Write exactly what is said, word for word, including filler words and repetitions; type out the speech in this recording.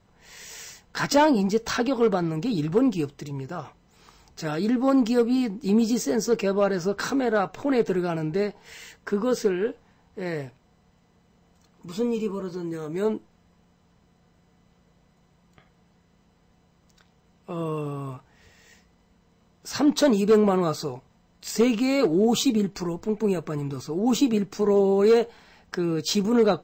가장 이제 타격을 받는 게 일본 기업들입니다. 자, 일본 기업이 이미지 센서 개발해서 카메라 폰에 들어가는데 그것을 예, 무슨 일이 벌어졌냐면 어, 삼천이백만 화소 세계의 오십일 퍼센트 뿡뿡이 아빠님도서 오십일 퍼센트의 그 지분을 갖고